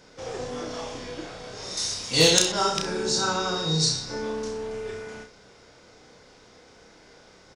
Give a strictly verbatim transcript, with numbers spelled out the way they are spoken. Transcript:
in another's eyes.